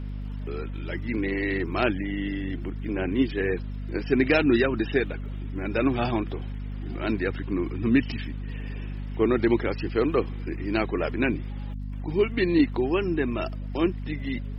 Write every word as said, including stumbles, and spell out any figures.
la Guinée, Mali, Burkina, Niger, Sénégal no yawde seeɗa mi andano ha honto mi andi Afrique no, no mettifi kono démocratie fewn ɗo hina ko laaɓi nani ko holɓini ko wondema on tigi